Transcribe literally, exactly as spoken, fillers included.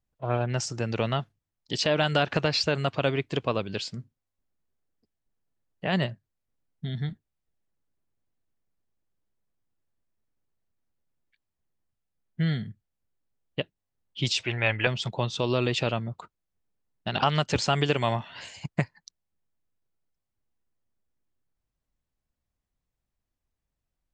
Aa, nasıl denir ona? Ya, çevrende arkadaşlarına para biriktirip alabilirsin. Yani. Hı hı. Hmm. Ya, hiç bilmiyorum, biliyor musun? Konsollarla hiç aram yok. Yani anlatırsan bilirim ama.